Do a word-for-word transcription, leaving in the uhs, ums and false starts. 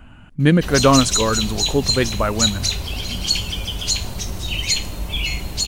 Mimicodonus gardens were cultivated by women.